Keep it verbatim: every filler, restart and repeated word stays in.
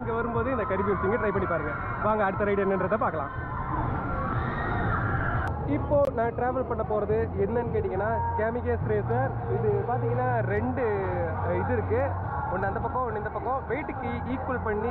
இங்கே வரும்போது இந்த கரிபீஃப் விங்கு ட்ரை பண்ணி பாருங்கள். வாங்க அடுத்த ரைடு என்னன்றதை பார்க்கலாம். இப்போது நான் ட்ராவல் பண்ண போகிறது என்னன்னு கேட்டிங்கன்னா கேமிகேஸ் ரேசர். இது பார்த்தீங்கன்னா ரெண்டு இது இருக்குது, ஒன்று அந்த பக்கம் ஒன்று இந்த பக்கம். வெயிட்டுக்கு ஈக்குவல் பண்ணி